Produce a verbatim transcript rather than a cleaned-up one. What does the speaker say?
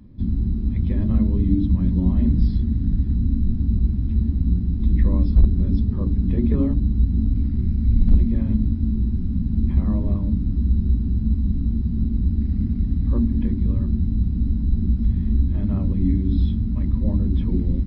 Again, I will use my lines to draw something that's perpendicular. And again, parallel, perpendicular. And I will use my corner tool